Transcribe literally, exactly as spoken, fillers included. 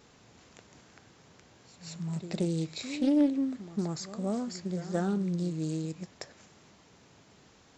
смотреть фильм москва слезам не верит